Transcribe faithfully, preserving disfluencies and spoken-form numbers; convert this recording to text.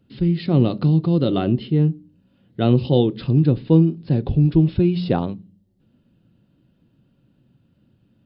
飞上了高高的蓝天，然后乘着风在空中飞翔。